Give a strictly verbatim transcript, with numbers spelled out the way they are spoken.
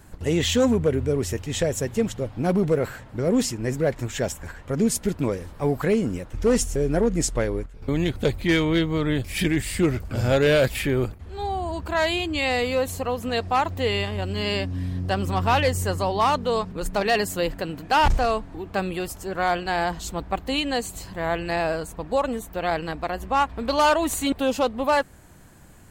А еще выборы в Беларуси отличаются тем, что на выборах в Беларуси, на избирательных участках, продают спиртное, а в Украине нет. То есть народ не спаивает. У них такие выборы чересчур горячие. Ну, в Украине есть разные партии, они там змагались за владу, выставляли своих кандидатов, там есть реальная шматпартийность, реальное спаборництво, реальная борьба. В Беларуси то, что отбывает.